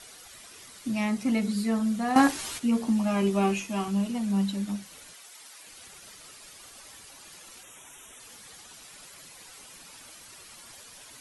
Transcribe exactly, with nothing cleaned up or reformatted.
Yani televizyonda yokum galiba şu an, öyle mi acaba?